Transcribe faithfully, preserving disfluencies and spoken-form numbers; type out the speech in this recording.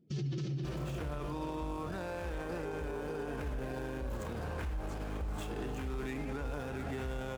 شبونه چجوری برگرد